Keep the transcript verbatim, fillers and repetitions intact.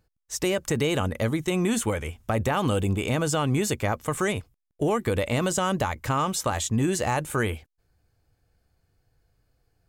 Stay up to date on everything newsworthy by downloading the Amazon Music app for free or go to amazon.com slash news ad free.